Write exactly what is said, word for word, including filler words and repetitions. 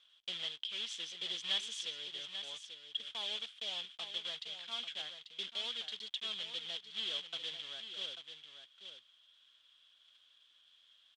In many cases, it is necessary, therefore, to follow the form of the renting contract in order to determine the net yield of indirect goods.